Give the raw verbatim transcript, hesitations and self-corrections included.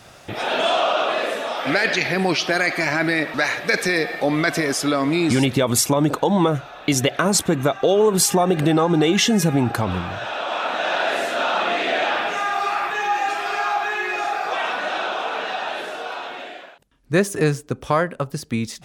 وجه مشترک همه وحدت امت اسلامی. Unity of Islamic Ummah is the aspect that all of Islamic denominations have in common. This is the part of the speech